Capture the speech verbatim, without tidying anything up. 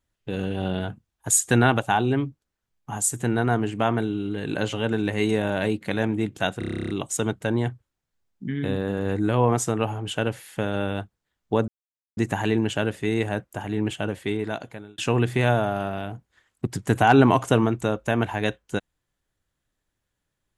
آه، حسيت ان انا بتعلم، وحسيت ان انا مش بعمل الاشغال اللي هي اي كلام دي بتاعت الاقسام التانية. امم. آه، اللي هو مثلا روح مش عارف، آه، ودي تحاليل مش عارف ايه، هات تحاليل مش عارف ايه. لا، كان الشغل فيها كنت بتتعلم اكتر ما انت بتعمل حاجات